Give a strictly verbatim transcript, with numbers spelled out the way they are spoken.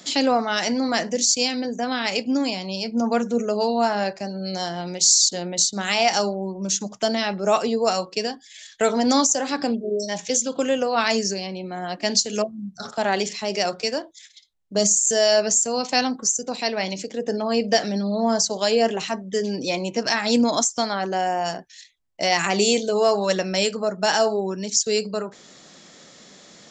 حلوة، مع انه ما قدرش يعمل ده مع ابنه، يعني ابنه برضو اللي هو كان مش مش معاه او مش مقتنع برأيه او كده، رغم ان هو الصراحة كان بينفذ له كل اللي هو عايزه، يعني ما كانش اللي هو متأخر عليه في حاجة او كده. بس بس هو فعلا قصته حلوة، يعني فكرة ان هو يبدأ من وهو صغير لحد يعني تبقى عينه اصلا على عليه، اللي هو لما يكبر بقى ونفسه يكبر